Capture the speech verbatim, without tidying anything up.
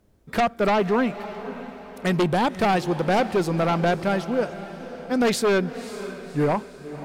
cup that I drink and be baptized with the baptism that I'm baptized with? And they said, yeah.